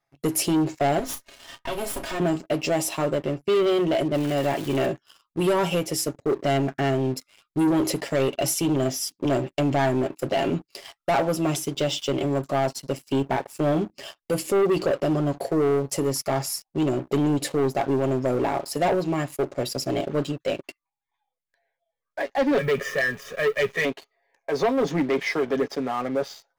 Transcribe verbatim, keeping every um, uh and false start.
the team first, I guess, to kind of address how they've been feeling, letting them know that, you know, we are here to support them and we want to create a seamless, you know, environment for them. That was my suggestion in regards to the feedback form before we got them on a call to discuss, you know, the new tools that we want to roll out. So that was my thought process on it. What do you think? I, I think it makes sense. I, I think as long as we make sure that it's anonymous,